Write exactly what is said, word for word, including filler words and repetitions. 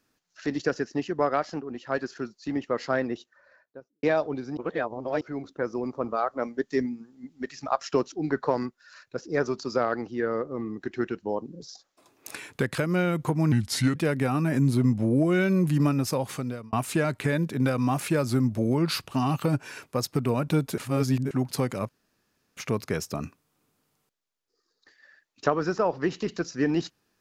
finde ich das jetzt nicht überraschend und ich halte es für ziemlich wahrscheinlich, dass er und es sind ja auch neue Führungspersonen von Wagner mit dem mit diesem Absturz umgekommen, dass er sozusagen hier ähm, getötet worden ist. Der Kreml kommuniziert ja gerne in Symbolen, wie man es auch von der Mafia kennt, in der Mafia-Symbolsprache. Was bedeutet quasi der Flugzeugabsturz gestern? Ich glaube, es ist auch wichtig, dass wir nicht